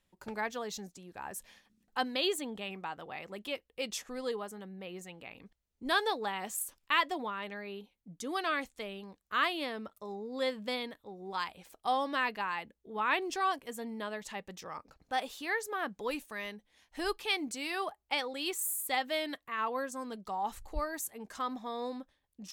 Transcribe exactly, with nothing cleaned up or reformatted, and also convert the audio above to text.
Congratulations to you guys. Amazing game, by the way. Like, it, it truly was an amazing game. Nonetheless, at the winery, doing our thing, I am living life. Oh my God. Wine drunk is another type of drunk. But here's my boyfriend who can do at least seven hours on the golf course and come home